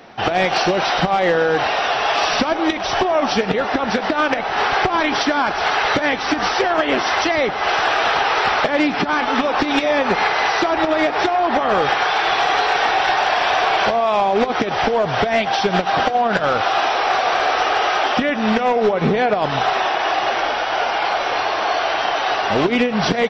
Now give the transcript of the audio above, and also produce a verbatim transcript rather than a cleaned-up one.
Banks looks tired. Sudden explosion. Here comes Adonik. Body shots. Banks in serious shape. Eddie Cotton looking in. Suddenly it's over. Oh, look at poor Banks in the corner. Didn't know what hit him. We didn't take